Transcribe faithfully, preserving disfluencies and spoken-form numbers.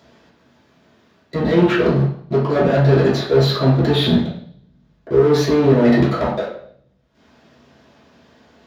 In April, the club entered its first competition, the Rossy United Cup.